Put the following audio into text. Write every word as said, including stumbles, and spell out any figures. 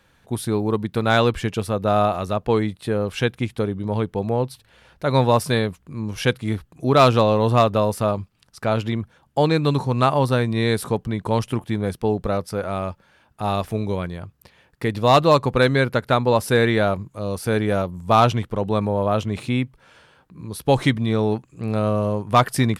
skúsil urobiť to najlepšie, čo sa dá a zapojiť všetkých, ktorí by mohli pomôcť. Tak on vlastne všetkých urážal, rozhádal sa s každým. On jednoducho naozaj nie je schopný konštruktívnej spolupráce a, a fungovania. Keď vládol ako premiér, tak tam bola séria, séria vážnych problémov a vážnych chýb. Spochybnil vakcíny,